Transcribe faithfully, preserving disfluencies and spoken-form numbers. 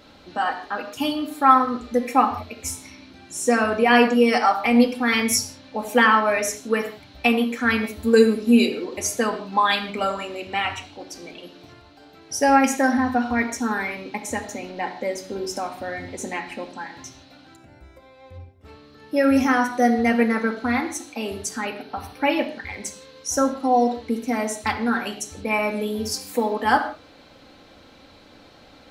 but it came from the tropics. So the idea of any plants or flowers with any kind of blue hue is still mind-blowingly magical to me. So I still have a hard time accepting that this blue star fern is an actual plant. Here we have the Never Never plant, a type of prayer plant, so called because at night their leaves fold up